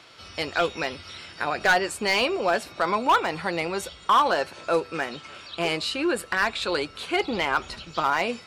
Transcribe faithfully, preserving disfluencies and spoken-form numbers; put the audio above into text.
in Oatman. How it got its name was from a woman. Her name was Olive Oatman, and she was actually kidnapped by